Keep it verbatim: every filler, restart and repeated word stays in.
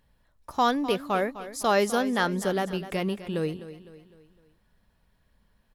খন দেশৰ ছয়জন নামজ্বলা বিজ্ঞানীক লৈ